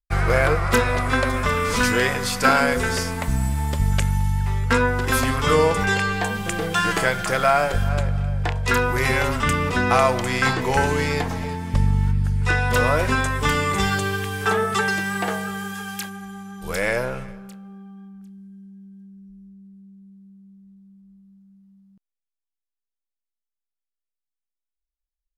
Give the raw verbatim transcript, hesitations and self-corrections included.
Well, strange times. If you know, you can tell I. Where are we going? Boy? Well,